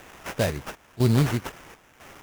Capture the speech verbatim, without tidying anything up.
ставить, унизить.